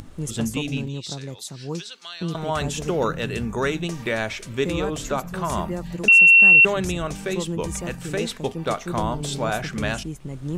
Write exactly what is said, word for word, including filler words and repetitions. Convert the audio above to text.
неспособную не управлять собой, не store at engraving dash videos dot com. Join me on Facebook at facebook dot com slash master